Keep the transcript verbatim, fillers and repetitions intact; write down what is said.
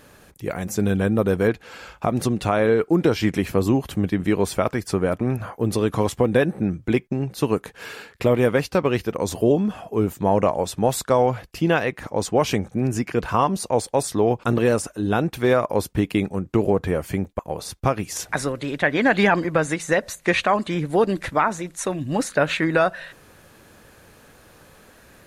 Die einzelnen Länder der Welt haben zum Teil unterschiedlich versucht, mit dem Virus fertig zu werden. Unsere Korrespondenten blicken zurück. Claudia Wächter berichtet aus Rom, Ulf Mauder aus Moskau, Tina Eck aus Washington, Sigrid Harms aus Oslo, Andreas Landwehr aus Peking und Dorothea Fink aus Paris. Also die Italiener, die haben über sich selbst gestaunt, die wurden quasi zum Musterschüler.